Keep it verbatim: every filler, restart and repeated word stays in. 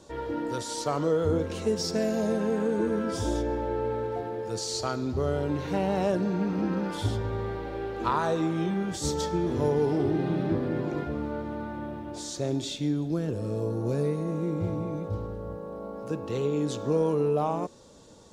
The summer kisses, the sunburned hands I used to hold. Since you went away, the days grow long.